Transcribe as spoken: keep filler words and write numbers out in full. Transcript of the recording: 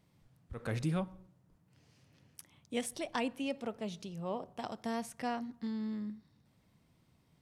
Pro každýho? Jestli í té je pro každýho, ta otázka... Mm,